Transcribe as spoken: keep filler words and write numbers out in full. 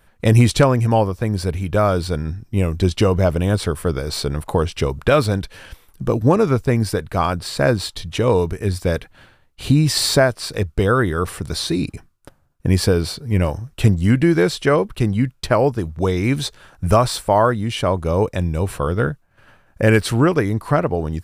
And he's telling him all the things that he does. And, you know, does Job have an answer for this? And of course, Job doesn't. But one of the things that God says to Job is that he sets a barrier for the sea. And he says, you know, can you do this, Job? Can you tell the waves, thus far you shall go and no further? And it's really incredible when you